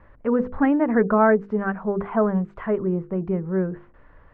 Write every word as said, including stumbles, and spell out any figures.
It was plain that her guards did not hold Helen's tightly as they did Ruth.